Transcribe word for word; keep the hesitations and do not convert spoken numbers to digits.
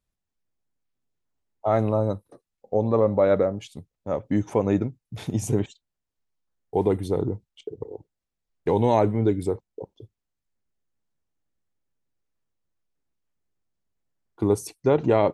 Aynen aynen. Onu da ben bayağı beğenmiştim. Ya, büyük fanıydım. İzlemiştim. O da güzeldi. Şey, ya onun albümü de güzel yaptı. Klasikler ya,